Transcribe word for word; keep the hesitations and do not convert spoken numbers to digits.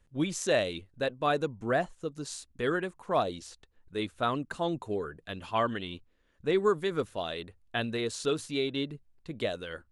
We say that by the breath of the Spirit of Christ, they found concord and harmony. They were vivified, and they associated together.